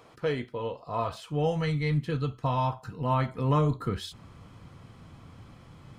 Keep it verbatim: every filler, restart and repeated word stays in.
People are swarming into the park like locusts.